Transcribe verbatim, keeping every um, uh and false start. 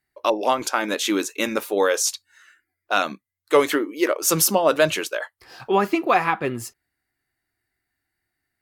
a long time that she was in the forest, um, going through, you know, some small adventures there. Well, I think what happens